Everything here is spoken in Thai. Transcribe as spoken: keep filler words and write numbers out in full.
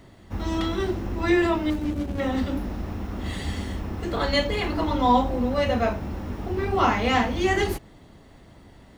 กูจะทำยังไงคือตอนนี้เต้มันก็มาง้อกูด้วยแต่แบบกูไม่ไหวอ่ะที่จะ